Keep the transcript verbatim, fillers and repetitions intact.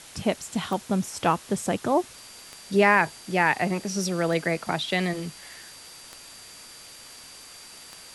tips to help them stop the cycle? Yeah, yeah. I think this is a really great question. And